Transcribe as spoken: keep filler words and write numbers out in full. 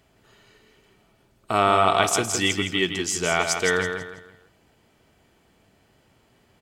Uh, I said Zeke would be a disaster.